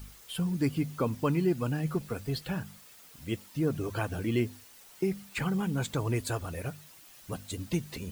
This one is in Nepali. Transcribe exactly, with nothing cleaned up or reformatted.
सौदेखि कम्पनीले बनाएको प्रतिष्ठा वित्तीय धोखाधडीले एक क्षणमा नष्ट हुनेछ भनेर म चिन्तित थिएँ।